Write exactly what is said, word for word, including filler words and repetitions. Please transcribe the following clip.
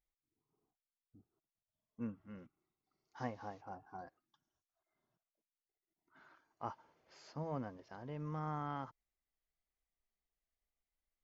うんうん。はいはいはいはい。あ、そうなんです。あれ、まあ、